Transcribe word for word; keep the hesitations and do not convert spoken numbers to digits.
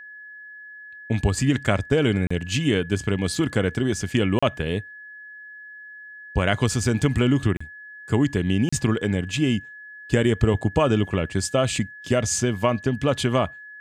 un posibil cartel în energie, despre măsuri care trebuie să fie luate, părea că o să se întâmple lucruri. Că uite, ministrul energiei chiar e preocupat de lucrul acesta și chiar se va întâmpla ceva.